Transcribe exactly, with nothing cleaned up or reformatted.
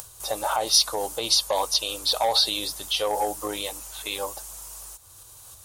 High School baseball teams also use the Joe O'Brien Field.